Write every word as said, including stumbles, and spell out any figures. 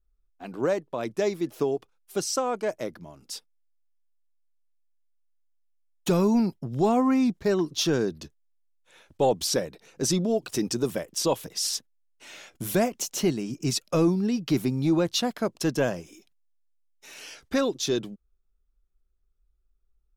and read by David Thorpe for Saga Egmont. "Don't worry, Pilchard," Bob said as he walked into the vet's office. "Vet Tilly is only giving you a checkup today." Pilchard